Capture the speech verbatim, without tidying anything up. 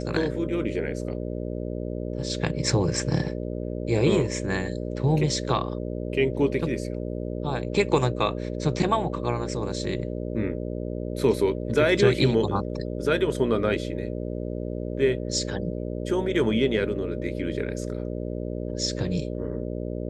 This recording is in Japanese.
豆腐料理じゃないですか。確かにそうですね。いや、いいですね。豆飯か。健康的ですよ。はい。結構なんか、その手間もかからなそうだし。うん。そうそう。材料費も、材料もそんなないしね。で、確かに。調味料も家にあるのでできるじゃないですか。確かに。うん